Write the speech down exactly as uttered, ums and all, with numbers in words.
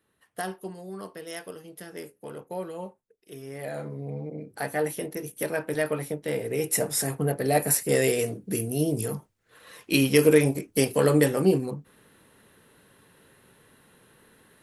Tal como uno pelea con los hinchas de Colo-Colo, eh, mm, acá la gente de izquierda pelea con la gente de derecha, o sea, es una pelea casi que de, de niños. Y yo creo que en, que en Colombia es lo mismo.